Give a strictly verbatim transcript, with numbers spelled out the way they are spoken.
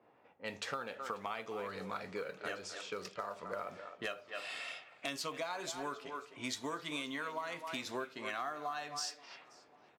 and turn it for my glory and my good. That yep. just shows a powerful God. Yep. yep. And so God is working. He's working in your life. He's working in our lives.